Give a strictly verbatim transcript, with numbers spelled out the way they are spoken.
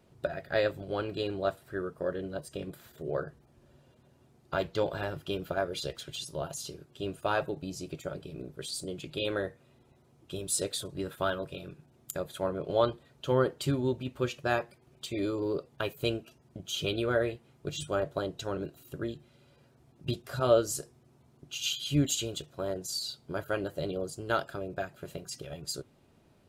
back. I have one game left pre-recorded, and that's game four. I don't have game five or six, which is the last two. Game five will be Zekatron Gaming versus Ninja Gamer. Game six will be the final game of Tournament one. Tournament two will be pushed back to, I think, January, which is when I planned Tournament three, because huge change of plans. My friend Nathaniel is not coming back for Thanksgiving, so